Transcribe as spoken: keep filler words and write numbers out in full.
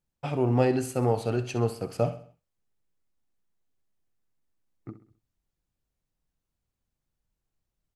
البحر والمية لسه ما وصلتش نصك، صح؟